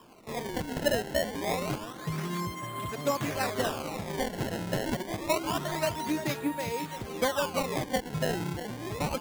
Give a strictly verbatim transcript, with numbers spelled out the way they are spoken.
Don't be like that. All the records you think you made, don't work on it.